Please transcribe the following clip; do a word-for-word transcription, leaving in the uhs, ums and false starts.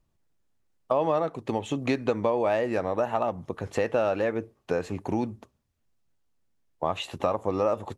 اه، ما انا كنت مبسوط جدا بقى وعادي انا رايح العب. كانت ساعتها لعبه سلك رود، ما اعرفش انت تعرف ولا لا.